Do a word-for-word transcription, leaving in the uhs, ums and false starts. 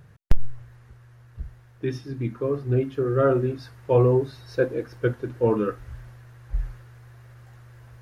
This is because nature rarely follows set expected order.